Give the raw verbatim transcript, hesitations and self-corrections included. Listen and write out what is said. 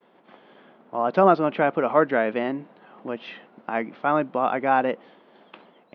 Well, I told him I was going to try to put a hard drive in, which I finally bought. I got it.